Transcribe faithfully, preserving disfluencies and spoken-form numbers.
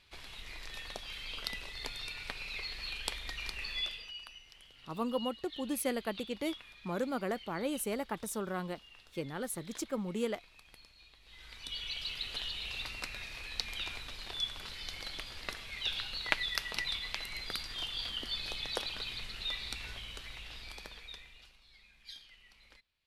அவங்க மட்டும் புது சேலை கட்டிக்கிட்டு மருமகள பழைய சேலை கட்ட சொல்றாங்க, என்னால சகிச்சுக்க முடியல.